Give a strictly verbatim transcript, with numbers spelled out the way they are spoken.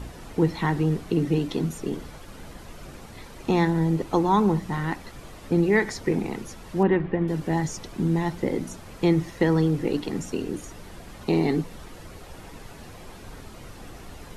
with having a vacancy? And along with that, in your experience, what have been the best methods in filling vacancies? And